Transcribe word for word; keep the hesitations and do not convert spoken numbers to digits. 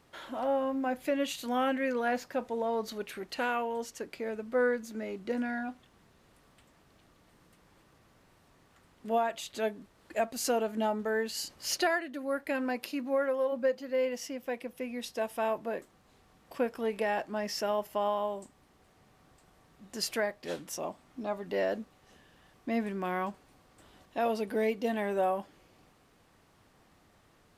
Um, I finished laundry, the last couple loads, which were towels, took care of the birds, made dinner, watched an episode of Numbers, started to work on my keyboard a little bit today to see if I could figure stuff out, but quickly got myself all distracted, so never did. Maybe tomorrow. That was a great dinner, though.